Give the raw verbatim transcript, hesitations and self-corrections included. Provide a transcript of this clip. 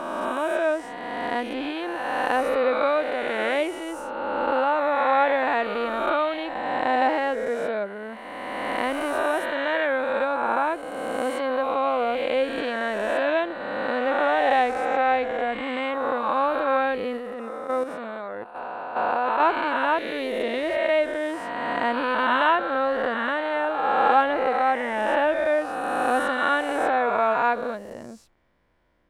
and him as to the boat that the races, love of water had been owning the health preserver. And this was the matter of Doug Buck was in the fall of eighteen ninety-seven, when the Klondike strike brought men from all the world into the frozen north. Buck did not read the newspapers, and he did not know that Manuel, one of the gardener's helpers, was an undesirable acquaintance.